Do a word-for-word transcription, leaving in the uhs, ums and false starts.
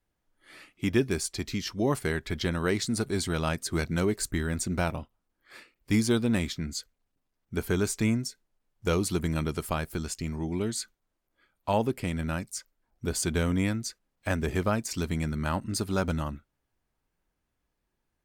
He did this to teach warfare to generations of Israelites who had no experience in battle. These are the nations: the Philistines, those living under the five Philistine rulers, all the Canaanites, the Sidonians, and the Hivites living in the mountains of Lebanon.